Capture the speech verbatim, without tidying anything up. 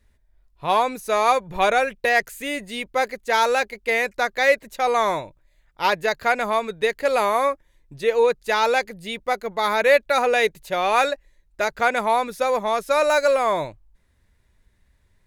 हमसभ भरल टैक्सी जीपक चालककेँ तकैत छलहुँ आ जखन हम देखलहुँ जे ओ चालक जीपक बाहरे टहलैत छल तखन हमसभ हँसऽ लगलहुँ।